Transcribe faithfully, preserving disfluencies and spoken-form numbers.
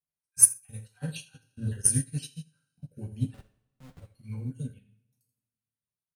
ist eine Kleinstadt in der südlichen Bukowinica-Region Rumänien.